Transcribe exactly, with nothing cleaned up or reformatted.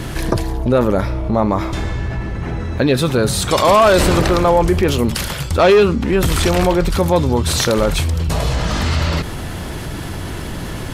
Dobra, mama. A nie, co to jest? Sko o, jestem dopiero na łąbie pierwszym. A je Jezus, ja mu mogę tylko w odbłok strzelać.